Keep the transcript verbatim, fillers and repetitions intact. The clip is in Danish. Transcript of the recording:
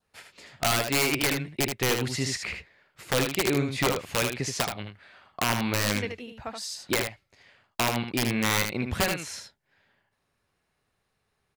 Og det er igen et uh, russisk folkeeventyr, folkesagn om uh, et epos. Ja, om en uh, en prins,